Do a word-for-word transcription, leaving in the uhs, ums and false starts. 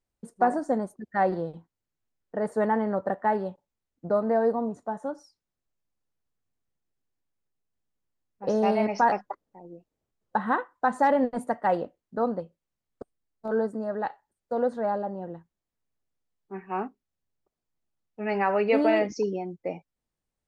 Mis Claro. pasos en esta calle resuenan en otra calle. ¿Dónde oigo mis pasos? Pasar en Eh, pa- esta calle. Ajá, pasar en esta calle. ¿Dónde? Solo es niebla, solo es real la niebla. Ajá. Pues venga, voy yo con Y el siguiente.